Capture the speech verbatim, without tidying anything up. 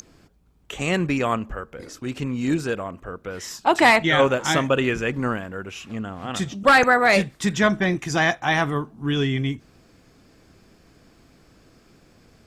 can be on purpose. We can use it on purpose. Okay. To yeah, know that somebody I, is ignorant or to, you know, I don't to, know. Right, right, right. To, to jump in, because I, I have a really unique